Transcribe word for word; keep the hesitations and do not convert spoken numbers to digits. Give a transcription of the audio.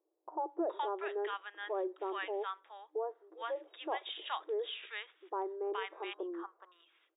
Corporate, Corporate governance, governance for, example, for example, was given, was given short shrift by many, by many companies.